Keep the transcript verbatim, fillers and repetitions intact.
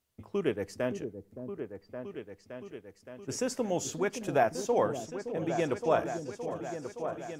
Included extension. Included extension. Included extension. The system will switch to that source and begin to play.